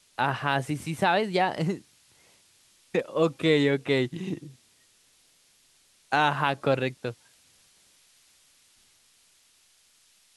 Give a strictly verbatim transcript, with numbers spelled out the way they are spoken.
Ajá, sí, sí, sabes, ya. Ok, ok. Ajá, correcto.